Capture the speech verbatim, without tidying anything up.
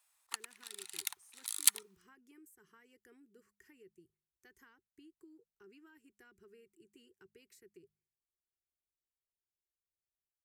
कलहायते, स्वस्य दुर्भाग्यं सहायकं दुःखयति, तथा पीकू अविवाहिता भवेत् इति अपेक्षते।